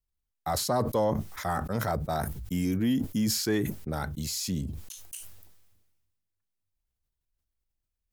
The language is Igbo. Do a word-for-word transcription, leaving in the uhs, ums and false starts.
asatọ ha nhata iri ise na isii.